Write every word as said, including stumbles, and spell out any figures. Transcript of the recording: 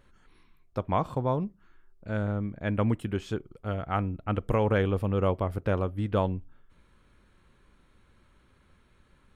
Dat mag gewoon. Um, en dan moet je dus uh, aan, aan de ProRailer van Europa vertellen wie dan